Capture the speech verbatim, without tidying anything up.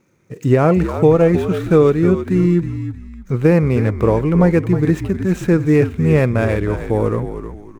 Η άλλη χώρα ίσως θεωρεί ότι δεν είναι πρόβλημα γιατί βρίσκεται σε διεθνή εναέριο χώρο.